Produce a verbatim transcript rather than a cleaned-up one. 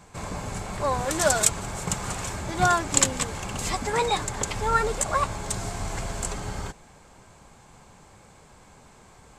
Oh, look. The doggy. Shut the window. I don't want to get wet.